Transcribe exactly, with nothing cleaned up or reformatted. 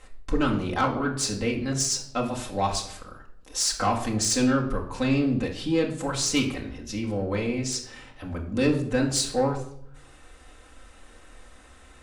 put on the outward sedateness of a philosopher. The scoffing sinner proclaimed that he had forsaken his evil ways and would live thenceforth